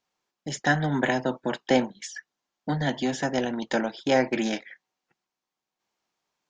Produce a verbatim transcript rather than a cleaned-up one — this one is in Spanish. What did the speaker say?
Está nombrado por Temis, una diosa de la mitología griega.